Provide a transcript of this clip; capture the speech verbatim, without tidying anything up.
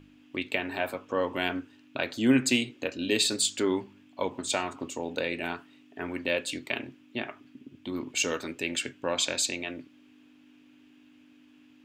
We can have a program like Unity that listens to open sound control data, and with that you can yeah, do certain things with processing and